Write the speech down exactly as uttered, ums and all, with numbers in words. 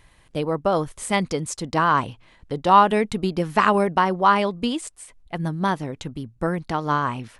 They were both sentenced to die, the daughter to be devoured by wild beasts, and the mother to be burnt alive.